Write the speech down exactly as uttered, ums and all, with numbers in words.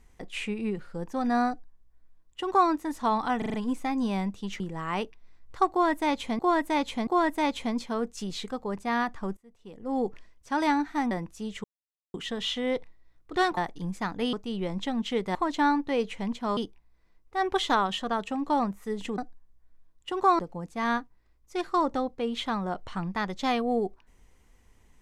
区域合作呢？中共自从二零一三年提出以来，透过在全过在全过在全球几十个国家投资铁路、桥梁和等基础设施，不断的影响力、地缘政治的扩张对全球，但不少受到中共资助中共的国家，最后都背上了庞大的债务。